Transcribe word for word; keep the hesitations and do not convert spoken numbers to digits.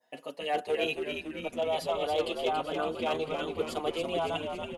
मेरे को तो यार थोड़ी मतलब ऐसा हो रहा है कि क्या बनाऊं क्या नहीं बनाऊं कुछ समझ ही नहीं आ रहा।